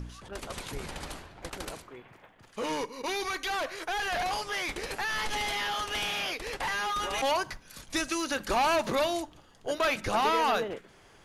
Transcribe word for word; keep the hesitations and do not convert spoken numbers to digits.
Let's upgrade. Let's upgrade. Oh, oh my god! Adam, help me! Adam, help me! Help me! Fuck! This dude's a god, bro! Oh my god!